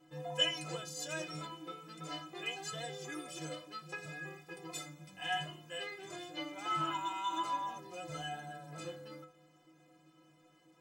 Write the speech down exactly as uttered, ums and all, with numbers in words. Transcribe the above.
They were serving drinks as usual, and then usual crowd were there.